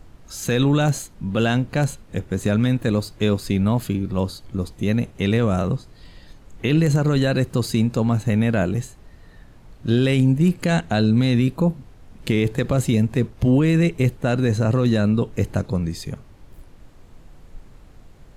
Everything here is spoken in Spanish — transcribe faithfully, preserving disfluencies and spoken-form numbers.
células blancas, especialmente los eosinófilos, los tiene elevados, el desarrollar estos síntomas generales le indica al médico que este paciente puede estar desarrollando esta condición.